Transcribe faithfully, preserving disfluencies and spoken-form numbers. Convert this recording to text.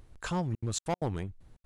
Come, you must follow me.